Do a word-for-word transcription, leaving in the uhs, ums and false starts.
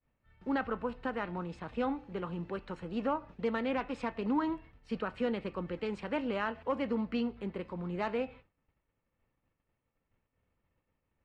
Una propuesta de armonización de los impuestos cedidos, de manera que se atenúen situaciones de competencia desleal o de dumping entre comunidades